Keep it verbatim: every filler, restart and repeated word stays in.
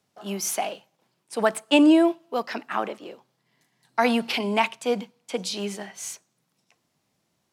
you say. So what's in you will come out of you. Are you connected to Jesus?